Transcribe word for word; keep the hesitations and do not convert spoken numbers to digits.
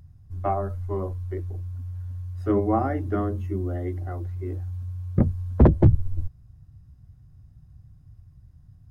bar full of people. So why don't you wait out here?